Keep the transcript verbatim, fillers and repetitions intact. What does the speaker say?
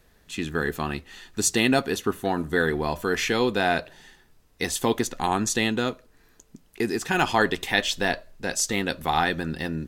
She's very funny. The stand-up is performed very well. For a show that is focused on stand-up, it, it's kind of hard to catch that, that stand-up vibe and, and